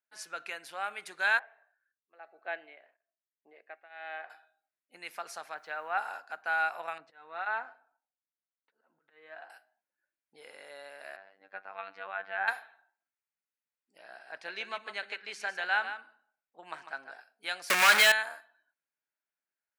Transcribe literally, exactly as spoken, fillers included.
sebagian suami juga melakukannya. Ini kata ini falsafah Jawa, kata orang Jawa dalam budaya. Ya, ini kata orang Jawa ada. Ya, ada lima penyakit lisan dalam rumah tangga yang semuanya